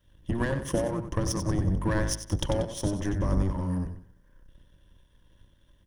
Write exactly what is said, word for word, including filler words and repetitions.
He ran forward presently and grasped the tall soldier by the arm.